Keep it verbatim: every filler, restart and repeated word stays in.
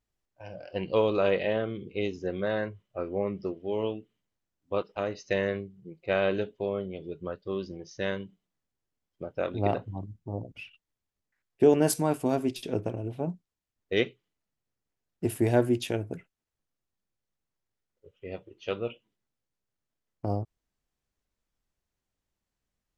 Uh, and all I am is the man. I want the world, but I stand in California with my toes in the sand. سمعتها قبل لا كده؟ معرفهاش. في أغنية اسمها If we have each other، عارفها؟ إيه؟ If we have each other. If we have each other. اه